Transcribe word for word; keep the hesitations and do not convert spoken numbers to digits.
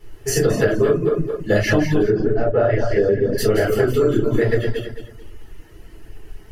C'est dans cet album, la chanteuse apparaît sur la photo de couverture.